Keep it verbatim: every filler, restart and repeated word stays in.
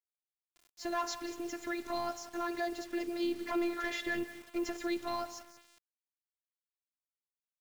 So that's split into three parts, and I'm going to split me becoming a Christian into three parts.